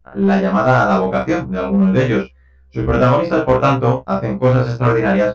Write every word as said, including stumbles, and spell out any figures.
la llamada a la vocación de algunos de ellos. Sus protagonistas, por tanto, hacen cosas extraordinarias